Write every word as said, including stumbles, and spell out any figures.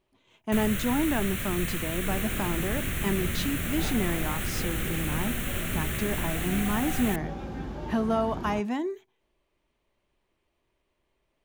And I'm joined on the phone today by the founder and the Chief Visionary Officer of B and I, Doctor Ivan Misner. Hello, Ivan.